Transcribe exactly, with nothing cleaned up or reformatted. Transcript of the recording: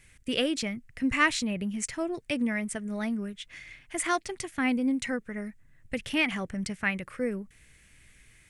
The agent, compassionating his total ignorance of the language, has helped him to find an interpreter, but can't help him to find a crew.